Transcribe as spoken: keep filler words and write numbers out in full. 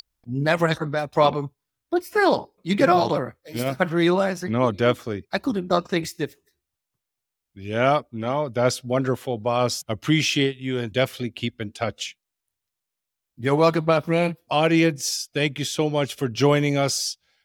never had that problem. But still, you get older and yeah. start realizing. No, definitely. I could have done things different. Yeah, no, that's wonderful, boss. Appreciate you and definitely keep in touch. You're welcome, my friend. Audience, thank you so much for joining us.